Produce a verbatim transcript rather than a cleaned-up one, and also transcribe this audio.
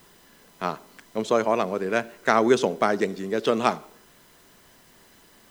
啊，咁所以可能我哋咧教會嘅崇拜仍然嘅進行。